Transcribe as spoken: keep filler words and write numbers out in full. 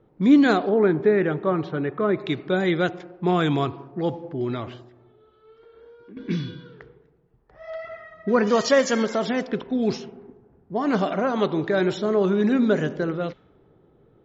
Minä olen teidän kanssanne kaikki päivät maailman loppuun asti. Vuoden tuhatseitsemänsataaseitsemänkymmentäkuusi vanha Raamatun käännös sanoo hyvin ymmärrettävällä